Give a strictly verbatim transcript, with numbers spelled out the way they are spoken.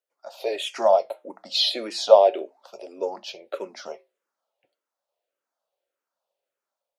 A first strike would be suicidal for the launching country.